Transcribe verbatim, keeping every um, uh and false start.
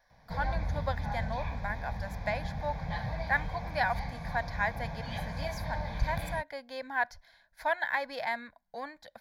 Konjunkturbericht der Notenbank auf das Beigebook. Dann gucken wir auf die Quartalsergebnisse, die es von Tesla gegeben hat, von I B M und